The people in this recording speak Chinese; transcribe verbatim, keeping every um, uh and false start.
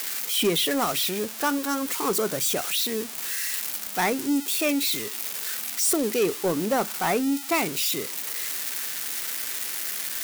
雪石老师刚刚创作的小诗《白衣天使》，送给我们的白衣战士。